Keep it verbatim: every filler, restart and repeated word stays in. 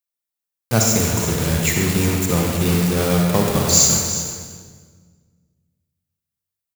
Nothing could retrieve him from his uh, purpose.